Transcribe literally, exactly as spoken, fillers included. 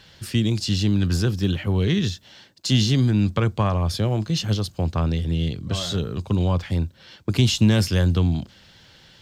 فيلينغ تيجي من بزاف ديال الحوايج، تيجي من بريباراسيون، ما كاينش حاجه سبونطاني يعني باش نكونوا واضحين. ما كاينش الناس اللي عندهم